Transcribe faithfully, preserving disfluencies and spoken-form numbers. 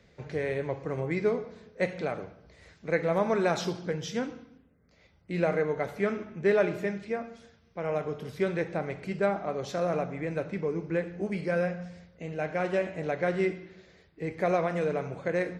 que hemos promovido es claro. Reclamamos la suspensión y la revocación de la licencia para la construcción de esta mezquita adosada a las viviendas tipo dúplex ubicadas en la calle, en la calle Cala Baño de las Mujeres